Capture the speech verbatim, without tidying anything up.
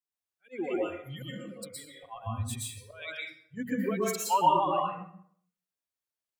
Anyway, if you would like to get behind this charade, you can register online